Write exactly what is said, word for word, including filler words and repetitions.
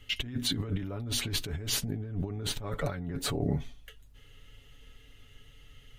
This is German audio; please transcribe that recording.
stets über die Landesliste Hessen in den Bundestag eingezogen.